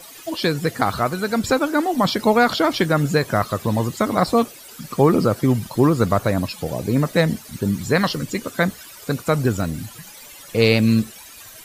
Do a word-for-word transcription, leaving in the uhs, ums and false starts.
או שזה ככה, וזה גם בסדר גמור, מה שקורה עכשיו, שגם זה ככה, כלומר, זה צריך לעשות, קראו לזה אפילו, קראו לזה בת הים השחורה, ואם אתם, זה מה שמציג לכם, אתם קצת גזענים.